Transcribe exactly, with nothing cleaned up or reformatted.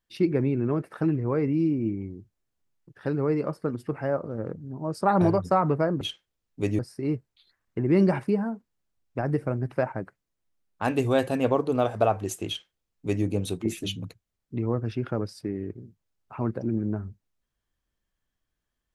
شيء جميل ان هو انت تخلي الهوايه دي، تخلي الهوايه دي اصلا اسلوب حياه. آه، هو الصراحه الموضوع فعلا. صعب فاهم، بس فيديو. بس ايه، اللي بينجح فيها بيعدي فرنجات في اي حاجه. عندي هوايه تانية برضو، ان انا بحب العب بلاي ستيشن، فيديو جيمز وبلاي دي ستيشن وكده. دي هوايه فشيخه، بس آه، حاول تقلل منها.